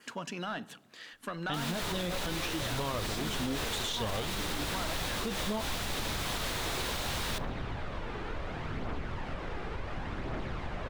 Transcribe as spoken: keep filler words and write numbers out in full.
twenty-ninth. From nine and had their country's marvels naught to say, could not...